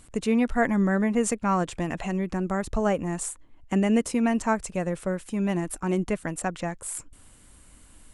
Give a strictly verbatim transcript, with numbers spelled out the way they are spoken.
The junior partner murmured his acknowledgement of Henry Dunbar's politeness, and then the two men talked together for a few minutes on indifferent subjects.